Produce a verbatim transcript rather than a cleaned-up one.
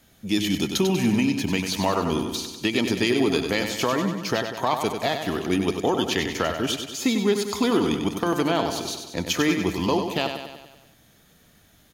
gives you the tools you need to make smarter moves. Dig into data with advanced charting, track profit accurately with order chain trackers, see risk clearly with curve analysis, and trade with low cap